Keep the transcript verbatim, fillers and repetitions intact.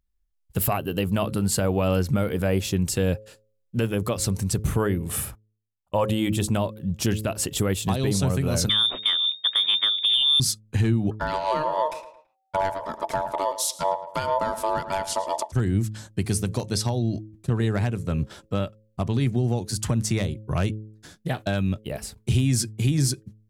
the fact that they've not done so well as motivation to that they've got something to prove? Or do you just not judge that situation as I being one of those? Who prove because they've got this whole career ahead of them. But I believe Wilvox is twenty-eight, right? Yeah. Um, yes. He's he's